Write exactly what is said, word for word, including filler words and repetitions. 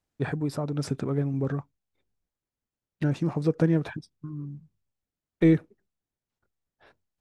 بيحبوا يساعدوا الناس اللي بتبقى جايه من بره. يعني في محافظات تانية بتحس. مم. ايه؟